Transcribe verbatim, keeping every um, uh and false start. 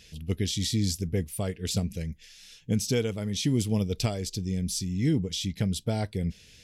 because she sees the big fight or something. Instead of, I mean, she was one of the ties to the M C U, but she comes back and